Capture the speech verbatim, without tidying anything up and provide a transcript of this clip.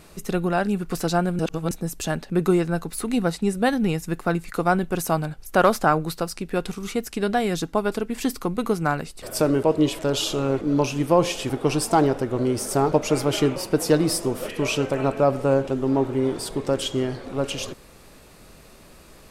jest regularnie wyposażany w nowoczesny sprzęt. By go jednak obsługiwać, niezbędny jest wykwalifikowany personel. Starosta augustowski Piotr Rusiecki dodaje, że powiat robi wszystko, by go znaleźć. Chcemy podnieść też możliwości wykorzystania tego miejsca poprzez właśnie specjalistów, którzy tak naprawdę będą mogli skutecznie leczyć.